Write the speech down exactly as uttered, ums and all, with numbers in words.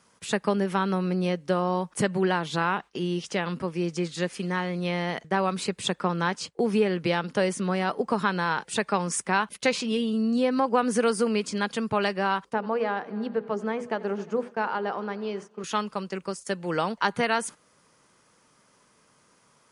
Przekonywano mnie do cebularza i chciałam powiedzieć, że finalnie dałam się przekonać. Uwielbiam, to jest moja ukochana przekąska. Wcześniej nie mogłam zrozumieć, na czym polega ta moja niby poznańska drożdżówka, ale ona nie jest kruszonką, tylko z cebulą. A teraz